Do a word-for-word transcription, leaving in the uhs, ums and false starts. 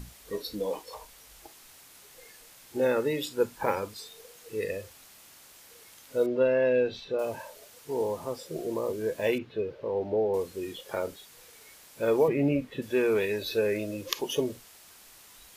it's not. Now these are the pads here, and there's uh, oh, I think there might be eight or, or more of these pads. Uh, what you need to do is uh, you need to put some